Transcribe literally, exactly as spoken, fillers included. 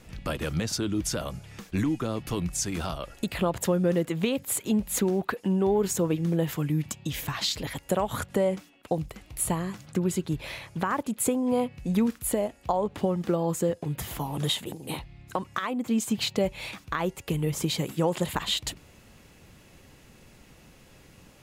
bei der Messe Luzern. luga punkt c h. In knapp zwei Monaten wird es in Zug nur so wimmeln von Leuten in festlichen Trachten und Zehntausende werden singen, jutzen, Alphorn blasen und Fahnen schwingen. Am einunddreissigsten eidgenössischen Jodlerfest.